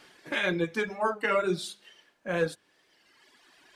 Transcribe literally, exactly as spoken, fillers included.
and it didn't work out as as